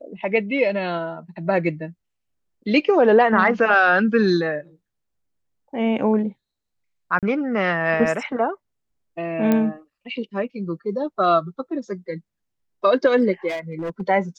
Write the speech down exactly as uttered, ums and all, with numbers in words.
الحاجات دي انا بحبها جدا. ليكي ولا لا؟ انا مم. عايزه انزل. ايه قولي. عاملين آه، بص. رحله، مم. آه، رحله هايكنج وكده، فبفكر اسجل. فقلت اقول لك يعني لو كنت عايزه